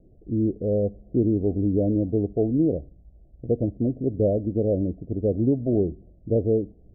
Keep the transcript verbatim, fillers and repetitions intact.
и э, в сфере его влияния было полмира. В этом смысле, да, генеральный секретарь любой, даже